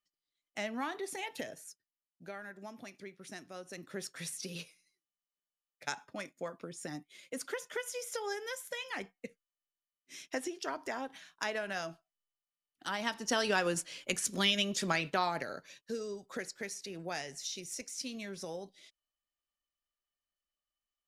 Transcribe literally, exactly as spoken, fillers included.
And Ron DeSantis garnered one point three percent votes, and Chris Christie got zero point four percent. Is Chris Christie still in this thing? I, has he dropped out? I don't know. I have to tell you, I was explaining to my daughter who Chris Christie was. She's sixteen years old.